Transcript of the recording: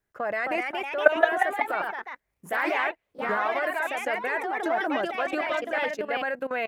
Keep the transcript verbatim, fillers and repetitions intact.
खऱ्यानेच तळमळ आसा तुका जाल्यार ह्या वर्गाक सगळ्यांत चड म्हत्व दिवपाक जाय आशिल्लें मरे तुवें.